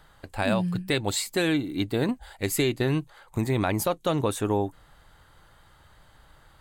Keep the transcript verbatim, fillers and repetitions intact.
같아요. 음. 그때 뭐 시들이든 에세이든 굉장히 많이 썼던 것으로